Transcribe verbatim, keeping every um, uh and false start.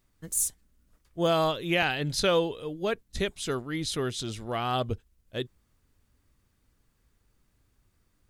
Well, yeah. And so what tips or resources, Rob, uh,